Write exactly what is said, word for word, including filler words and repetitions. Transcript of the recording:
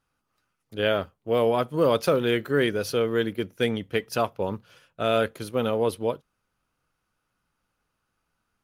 Yeah, well, I well, I totally agree. That's a really good thing you picked up on, because uh, when I was watching